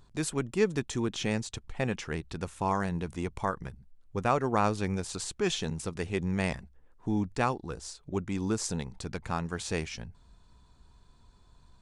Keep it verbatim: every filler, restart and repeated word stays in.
This would give the two a chance to penetrate to the far end of the apartment without arousing the suspicions of the hidden man, who doubtless would be listening to the conversation.